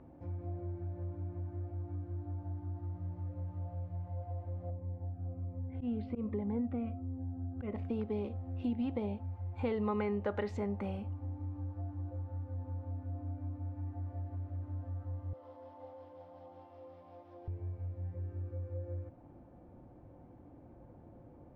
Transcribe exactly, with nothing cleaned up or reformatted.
Y simplemente percibe y vive el momento presente.